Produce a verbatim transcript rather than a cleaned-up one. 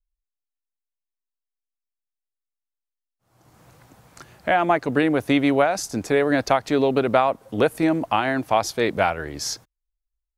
Hey, I'm Michael Breen with E V West, and today we're going to talk to you a little bit about lithium iron phosphate batteries.